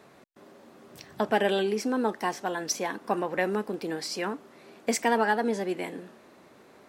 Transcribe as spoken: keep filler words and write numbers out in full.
El paral·lelisme amb el cas valencià, com veurem a continuació, és cada vegada més evident.